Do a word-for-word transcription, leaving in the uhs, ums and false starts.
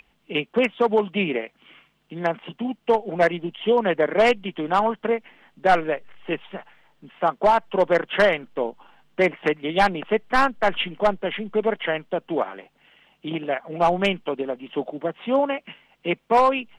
E questo vuol dire innanzitutto una riduzione del reddito inoltre dal sessantaquattro per cento degli anni settanta al cinquantacinque per cento attuale, il, un aumento della disoccupazione e poi